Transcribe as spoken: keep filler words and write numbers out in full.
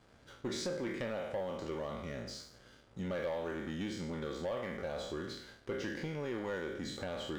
which simply cannot fall into the wrong hands. You might already be using Windows login passwords, but you're keenly aware that these passwords